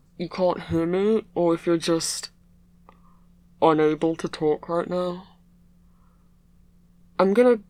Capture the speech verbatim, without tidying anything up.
you can't hear me, or if you're just unable to talk right now. I'm gonna